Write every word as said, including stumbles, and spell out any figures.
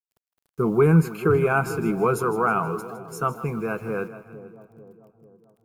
The wind's curiosity was aroused, something that had